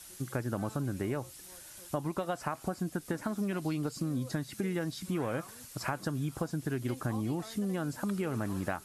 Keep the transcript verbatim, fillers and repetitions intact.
퍼센트까지 넘어섰는데요. 물가가 사 퍼센트대 상승률을 보인 것은 이천십일 년 십이월 사 점 이 퍼센트를 기록한 이후 십 년 삼 개월 만입니다.